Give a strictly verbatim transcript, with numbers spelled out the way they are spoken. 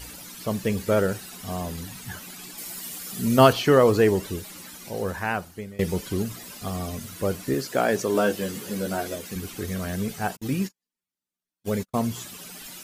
some things better. Um, not sure I was able to, or have been able to. Um, but this guy is a legend in the nightlife industry here in Miami, at least when it comes